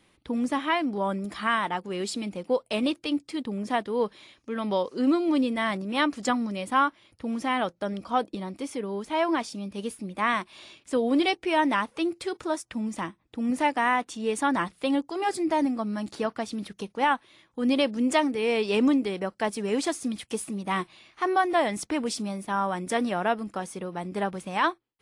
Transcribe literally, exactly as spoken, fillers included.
동사할 무언가라고 외우시면 되고 anything to 동사도 물론 뭐 의문문이나 아니면 부정문에서 동사할 어떤 것 이런 뜻으로 사용하시면 되겠습니다. 그래서 오늘의 표현 nothing to 플러스 동사, 동사가 뒤에서 nothing을 꾸며준다는 것만 기억하시면 좋겠고요. 오늘의 문장들, 예문들 몇 가지 외우셨으면 좋겠습니다. 한 번 더 연습해 보시면서 완전히 여러분 것으로 만들어 보세요.